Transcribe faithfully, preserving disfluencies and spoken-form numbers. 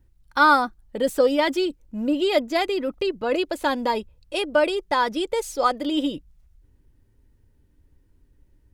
हां, रसोइया जी, मिगी अज्जै दी रुट्टी बड़ी पसंद आई। एह् बड़ी ताजी ते सोआदली ही।